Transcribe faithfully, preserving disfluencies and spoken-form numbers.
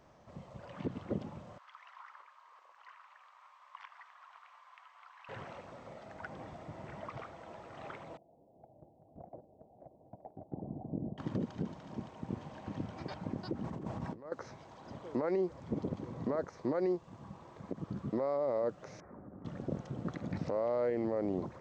Max, money, Max, money, Max, fine money.